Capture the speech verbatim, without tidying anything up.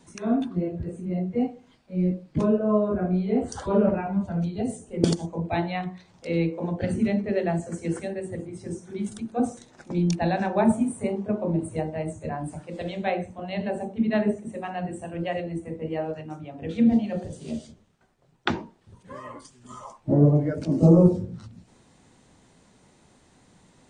Del presidente eh, Polo Ramírez, Polo Ramos Ramírez, que nos acompaña eh, como presidente de la Asociación de Servicios Turísticos Mintalanahuasi, Centro Comercial La Esperanza, que también va a exponer las actividades que se van a desarrollar en este feriado de noviembre. Bienvenido, presidente. Hola, buenos días con todos.